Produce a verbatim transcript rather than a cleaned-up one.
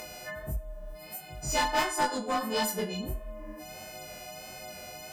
Siapkan satu buah bias bening.